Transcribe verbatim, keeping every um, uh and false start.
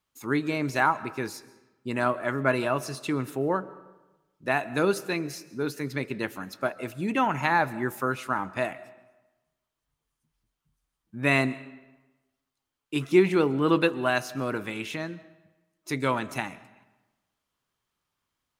three games out because, you know, everybody else is two and four, that those things, those things make a difference. But if you don't have your first round pick, then it gives you a little bit less motivation to go and tank.